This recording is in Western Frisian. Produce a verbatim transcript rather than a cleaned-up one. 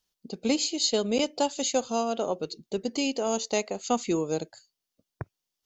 De polysje sil mear tafersjoch hâlde op it te betiid ôfstekken fan fjurwurk.